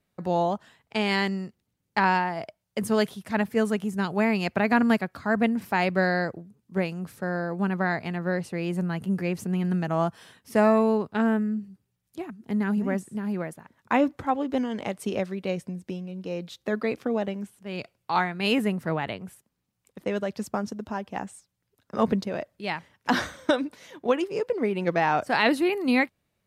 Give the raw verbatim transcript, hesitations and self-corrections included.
and uh and so like he kind of feels like he's not wearing it, but I got him like a carbon fiber ring for one of our anniversaries and like engraved something in the middle. So um yeah, and now he nice. wears now he wears that. I've probably been on Etsy every day since being engaged. They're great for weddings. They are amazing for weddings. If they would like to sponsor the podcast, I'm open to it. Yeah. Um, what have you been reading about? So I was reading the New York